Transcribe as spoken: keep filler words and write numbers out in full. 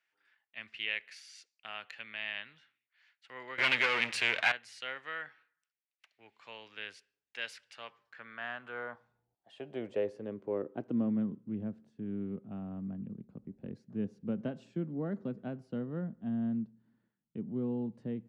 npx uh, command. So we're going to go into add server. We'll call this desktop commander. I should do JSON import. At the moment, we have to uh, manually copy paste this, but that should work. Let's add server, and it will take